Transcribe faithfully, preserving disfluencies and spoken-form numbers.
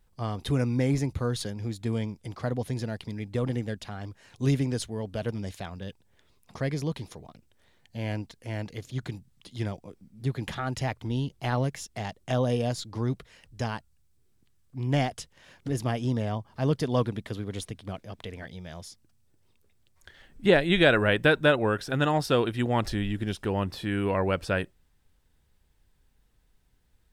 um, to an amazing person who's doing incredible things in our community, donating their time, leaving this world better than they found it. Craig is looking for one. And and if you can, you know, you can contact me, Alex, at lasgroup dot net is my email. I looked at Logan because we were just thinking about updating our emails. Yeah, you got it right. That that works. And then also, if you want to, you can just go onto our website.